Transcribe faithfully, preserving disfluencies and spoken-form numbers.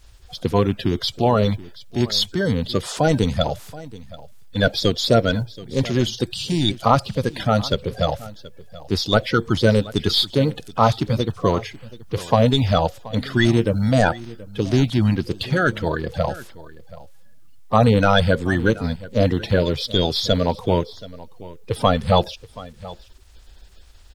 is devoted to exploring the experience of finding health. In Episode seven, we introduced the key osteopathic concept of health. This lecture presented the distinct osteopathic approach to finding health and created a map to lead you into the territory of health. Bonnie and I have rewritten Andrew Taylor Still's seminal quote, "To find health,